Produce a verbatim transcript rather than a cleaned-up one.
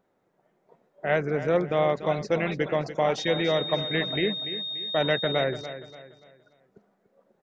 As a result, the consonant becomes partially or completely palatalized.